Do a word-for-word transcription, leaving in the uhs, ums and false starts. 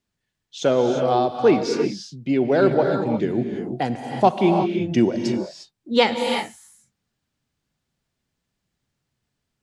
So uh, please be aware of what you can do and fucking do it. Yes.